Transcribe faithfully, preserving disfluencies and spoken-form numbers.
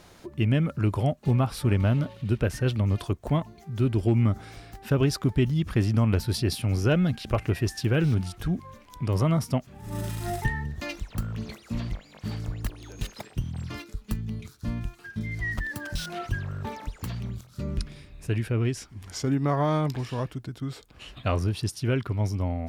et même le grand Omar Soleiman, de passage dans notre coin de Drôme. Fabrice Copelli, président de l'association Z A M, qui porte le festival, nous dit tout dans un instant. Salut Fabrice. Salut Marin, bonjour à toutes et tous. Alors The Festival commence dans